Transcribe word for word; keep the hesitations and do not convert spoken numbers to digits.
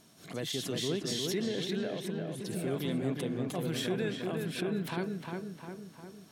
Weil es jetzt so ruhig ist. Stille, Stille, Stille, die Vögel im Hintergrund. Auf einem schönen, auf einem schönen Park, Park, Park, Park.